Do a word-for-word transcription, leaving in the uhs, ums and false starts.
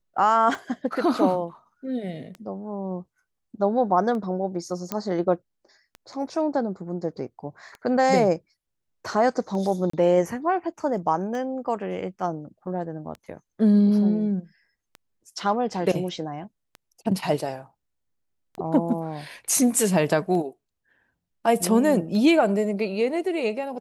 아, 그쵸. 네. 너무, 너무 많은 방법이 있어서 사실 이걸 상충되는 부분들도 있고. 네. 근데 다이어트 방법은 내 생활 패턴에 맞는 거를 일단 골라야 되는 것 같아요. 우선 음, 잠을 잘 네. 주무시나요? 잠 잘 자요. 어, 진짜 잘 자고. 아니, 저는 음, 이해가 안 되는 게 얘네들이 얘기하는 거